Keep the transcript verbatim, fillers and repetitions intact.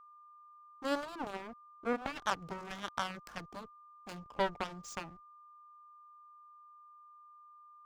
Lily Liu, Umar Abdullah Al Khatib, and Koh Guan Song.